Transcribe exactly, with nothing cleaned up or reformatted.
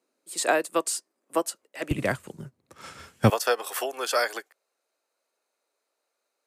uit. Wat, wat hebben jullie daar gevonden? Ja, wat we hebben gevonden is eigenlijk